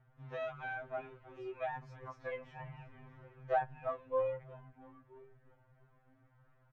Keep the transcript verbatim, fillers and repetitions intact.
Never will relax extension. That number.